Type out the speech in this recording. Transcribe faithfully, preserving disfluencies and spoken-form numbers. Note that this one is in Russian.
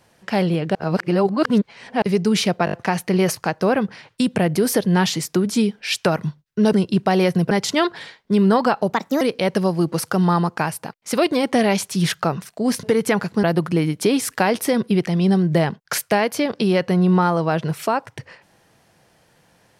коллега, ведущая подкаста «Лес в котором» и продюсер нашей студии «Шторм». Норный и полезный. Начнем немного о партнере этого выпуска «Мамакаста». Сегодня это растишка. Вкусно. Перед тем, как мы продукт для детей с кальцием и витамином D. Кстати, и это немаловажный факт,